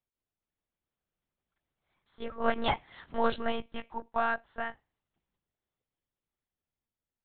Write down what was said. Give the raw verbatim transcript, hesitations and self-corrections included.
Сегодня можно идти купаться.